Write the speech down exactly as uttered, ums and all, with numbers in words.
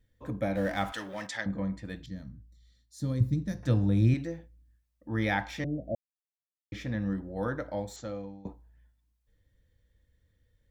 better after one time going to the gym. So I think that delayed reaction and reward also